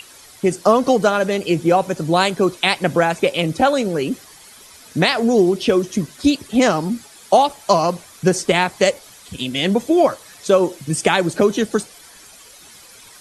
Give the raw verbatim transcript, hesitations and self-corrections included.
His uncle Donovan is the offensive line coach at Nebraska, and tellingly, Matt Rhule chose to keep him off of the staff that came in before. So this guy was coaching for